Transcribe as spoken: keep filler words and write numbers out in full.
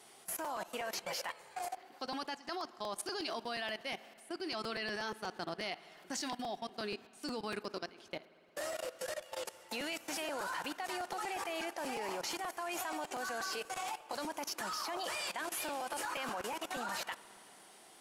そう披露しました。子どもたちでもこうすぐに覚えられてすぐに踊れるダンスだったので、私ももう本当にすぐ覚えることができて。 ユーエスジェー をたびたび訪れているという吉田沙保里さんも登場し、子どもたちと一緒にダンスを踊って盛り上げていました。